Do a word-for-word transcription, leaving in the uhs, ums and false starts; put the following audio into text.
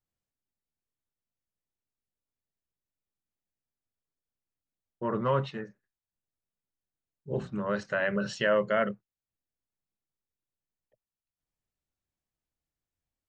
por noche. Uf, no, está demasiado caro.